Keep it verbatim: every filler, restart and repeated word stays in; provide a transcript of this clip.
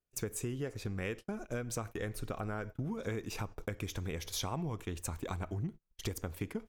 zwei zehnjährige Mädchen, ähm, sagt die eine zu der Anna, du, äh, ich hab äh, gestern mein erstes Schamhaar gekriegt, sagt die Anna, und? Steht's beim Ficken?